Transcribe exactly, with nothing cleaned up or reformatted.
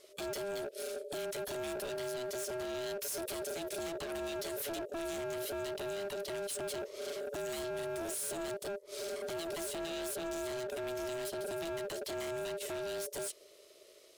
Un impressionné son disant l'après-midi de la chanterie n'appartenait à une voiture station.